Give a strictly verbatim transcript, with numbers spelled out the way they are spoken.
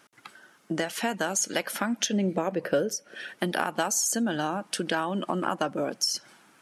Their feathers lack functioning barbicels and are thus similar to down on other birds.